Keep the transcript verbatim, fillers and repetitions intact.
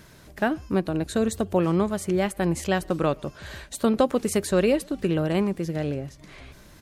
με τον εξόριστο Πολωνό βασιλιά Στανισλάς τον Πρώτο, στον τόπο της εξορίας του, τη Λορένη της Γαλλίας.